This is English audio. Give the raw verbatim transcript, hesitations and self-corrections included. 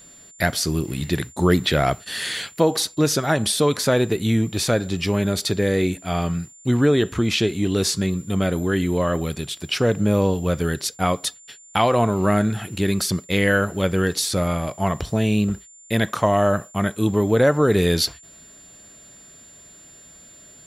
Absolutely. You did a great job. Folks, listen, I am so excited that you decided to join us today. Um, we really appreciate you listening, no matter where you are, whether it's the treadmill, whether it's out out on a run, getting some air, whether it's uh, on a plane, in a car, on an Uber, whatever it is.